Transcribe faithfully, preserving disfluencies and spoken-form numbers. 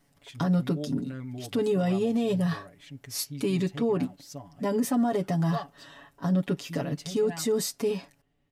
あの時に人には言えねえが、知っている通り慰まれたが、あの時から気落ちをして